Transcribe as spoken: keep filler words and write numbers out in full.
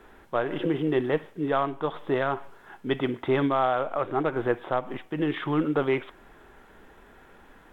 weil ich mich in den letzten Jahren doch sehr mit dem Thema auseinandergesetzt habe. Ich bin in Schulen unterwegs.